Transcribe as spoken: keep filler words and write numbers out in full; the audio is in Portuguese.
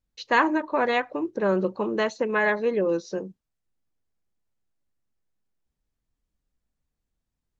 Estar na Coreia comprando, como deve ser maravilhoso.